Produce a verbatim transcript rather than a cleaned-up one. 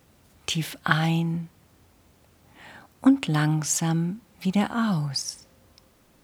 Tief ein und langsam wieder aus.